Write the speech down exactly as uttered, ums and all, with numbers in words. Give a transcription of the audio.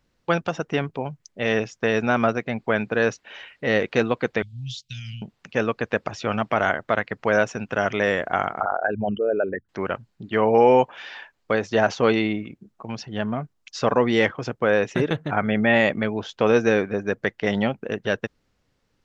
buen pasatiempo. Este, es nada más de que encuentres eh, qué es lo que te gusta, qué es lo que te apasiona para, para que puedas entrarle a- a- al mundo de la lectura. Yo, pues ya soy, ¿cómo se llama? Zorro viejo, se puede decir. A mí me, me gustó desde, desde pequeño. eh, Ya